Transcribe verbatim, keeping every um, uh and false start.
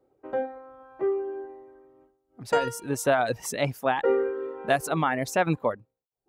I'm sorry, this this uh, this A flat, that's a minor seventh chord.